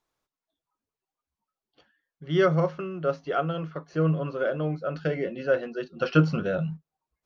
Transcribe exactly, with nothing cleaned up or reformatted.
Wir hoffen, dass die anderen Fraktionen unsere Änderungsanträge in dieser Hinsicht unterstützen werden.